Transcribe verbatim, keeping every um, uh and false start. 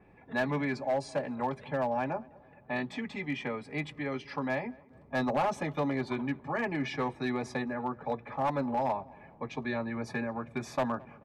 And that movie is all set in North Carolina. And two T V shows, H B O's Treme, and the last thing filming is a new, brand new show for the U S A Network called Common Law, which will be on the U S A Network this summer.